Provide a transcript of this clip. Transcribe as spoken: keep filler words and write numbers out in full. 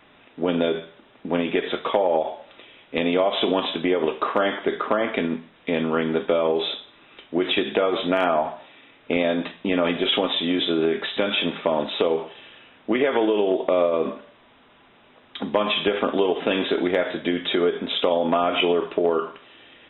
when the when he gets a call, and he also wants to be able to crank the crank and, and ring the bells, which it does now, and you know he just wants to use it as an extension phone. So we have a little uh, a bunch of different little things that we have to do to it: install a modular port,